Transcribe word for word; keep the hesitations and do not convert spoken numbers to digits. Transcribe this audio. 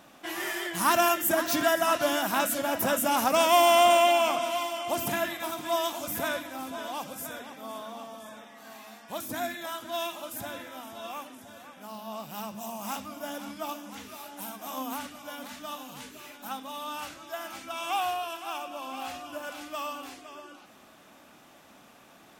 حرم ذکر لب حضرت زهرا حسین الله حسین الله حسین حسین الله حسین الله ابا عبدالله ابا عبدالله ابا عبدالله ابا عبدالله